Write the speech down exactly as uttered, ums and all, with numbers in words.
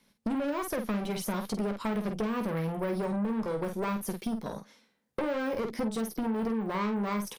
You may also find yourself to be a part of a gathering where you'll mingle with lots of people, or it could just be meeting long-lost